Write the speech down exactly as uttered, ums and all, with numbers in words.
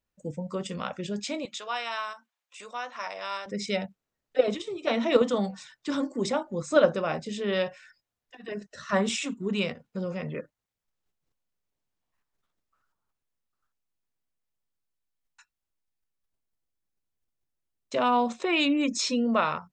古风歌曲嘛，比如说《千里之外》呀、《菊花台》呀这些。对，就是你感觉它有一种就很古香古色的，对吧？就是对对，含蓄古典那种感觉。叫费玉清吧，